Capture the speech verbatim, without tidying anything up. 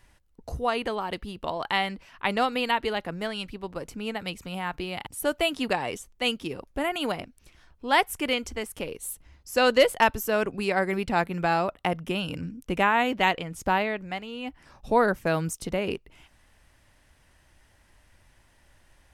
quite a lot of people. And I know it may not be like a million people, but to me, that makes me happy. So thank you guys. Thank you. But anyway, let's get into this case. So this episode, we are going to be talking about Ed Gein, the guy that inspired many horror films to date.